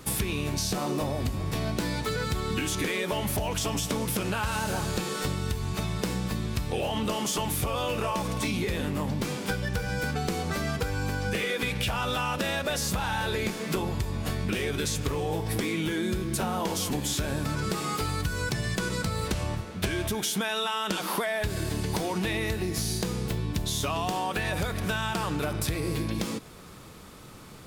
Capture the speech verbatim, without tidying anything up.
fin salong. Du skrev om folk som stod för nära, om de som föll rakt igenom. Det vi kallade besvärligt då blev det språk vi luta oss mot sen. Du tog smällarna själv, Cornelis, sa det högt när andra teg.